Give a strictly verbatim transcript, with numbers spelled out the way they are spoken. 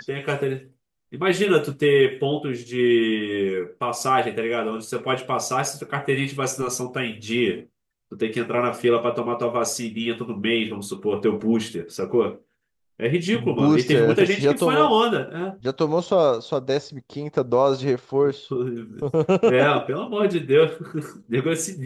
Tem a carteira. Imagina tu ter pontos de passagem, tá ligado? Onde você pode passar se tua carteirinha de vacinação tá em dia. Tu tem que entrar na fila pra tomar tua vacininha todo mês, vamos supor, teu booster, sacou? É ridículo, mano. E teve Booster, muita você gente já que foi na tomou, onda, já tomou sua, sua décima quinta dose de reforço? né? É, pelo amor de Deus. Negócio